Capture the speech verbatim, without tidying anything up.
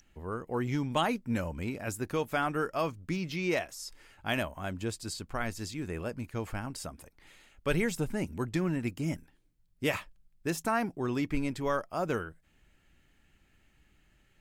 Or you might know me as the co-founder of B G S. I know, I'm just as surprised as you. They let me co-found something. But here's the thing. We're doing it again. Yeah, this time we're leaping into our other